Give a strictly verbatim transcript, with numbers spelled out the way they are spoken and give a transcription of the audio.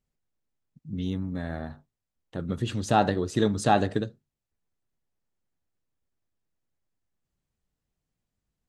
ميم آه، طب ما فيش مساعدة، وسيلة مساعدة كده؟